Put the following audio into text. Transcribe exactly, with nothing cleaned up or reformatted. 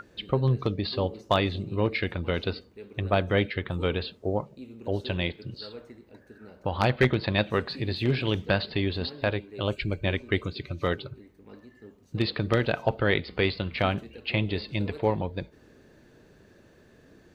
This problem could be solved by using rotary converters and vibratory converters or alternators. For high-frequency networks, it is usually best to use a static electromagnetic frequency converter. This converter operates based on ch changes in the form of the